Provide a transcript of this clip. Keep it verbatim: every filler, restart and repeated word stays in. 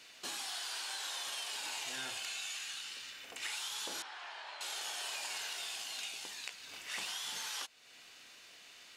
Nha.